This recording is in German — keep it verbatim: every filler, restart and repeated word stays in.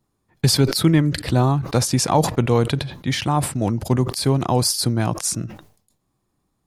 Es wird zunehmend klar, dass dies auch bedeutet, die Schlafmohnproduktion auszumerzen.